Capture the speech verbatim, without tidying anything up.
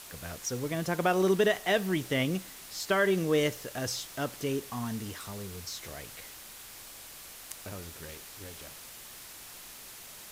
about. So we're going to talk about a little bit of everything, starting with an update on the Hollywood strike. That was great. Great job.